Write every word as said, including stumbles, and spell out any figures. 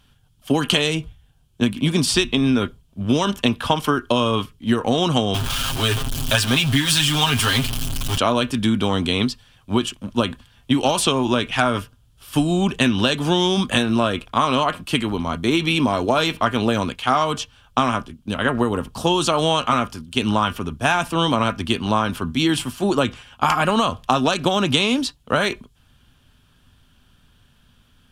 four K. Like, you can sit in the warmth and comfort of your own home with as many beers as you want to drink, which I like to do during games, which, like, you also, like, have food and leg room, and, like, I don't know, I can kick it with my baby, my wife, I can lay on the couch, I don't have to, you know, I got to wear whatever clothes I want, I don't have to get in line for the bathroom, I don't have to get in line for beers, for food, like, I, I don't know, I like going to games, right?